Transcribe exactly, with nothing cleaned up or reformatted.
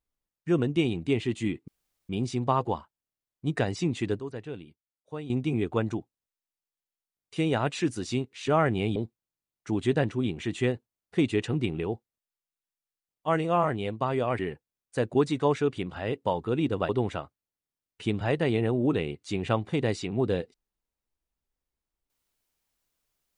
热门电影、电视剧、明星八卦，你感兴趣的都在这里，欢迎订阅关注。天涯赤子心十二年影，主角淡出影视圈，配角成顶流。二零二二年八月二日，在国际高奢品牌宝格丽的活动上，品牌代言人吴磊颈上佩戴醒目的